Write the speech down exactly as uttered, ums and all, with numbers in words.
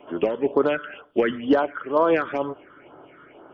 جدا بکنن و یک رای هم